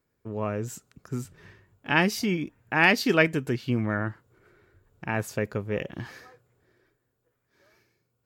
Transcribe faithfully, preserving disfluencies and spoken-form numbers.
was, because I actually, I actually liked it, the humor aspect of it.